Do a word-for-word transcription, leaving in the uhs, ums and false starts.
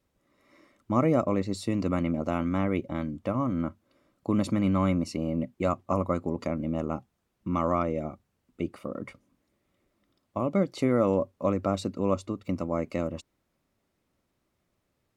Maria oli siis syntymänimeltään Mary Ann Dunn, kunnes meni naimisiin ja alkoi kulkea nimellä Mariah Bickford. Albert Tyrrell oli päässyt ulos tutkintavaikeudesta